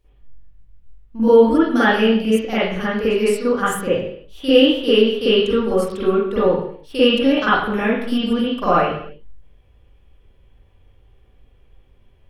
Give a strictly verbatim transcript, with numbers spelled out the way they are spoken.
বহুত মানে ডিছএডভান্টেজেছো আছে সেই সেই সেইটো বস্তুৰ ত' সেইটোৱে আপোনাৰ কি বুলি কয়